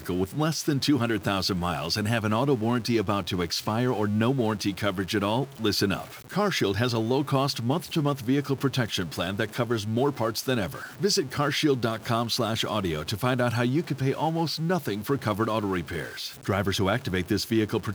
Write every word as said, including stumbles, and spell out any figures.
With less than two hundred thousand miles and have an auto warranty about to expire or no warranty coverage at all? Listen up. CarShield has a low-cost month-to-month vehicle protection plan that covers more parts than ever. Visit carshield dot com slash audio to find out how you could pay almost nothing for covered auto repairs. Drivers who activate this vehicle protection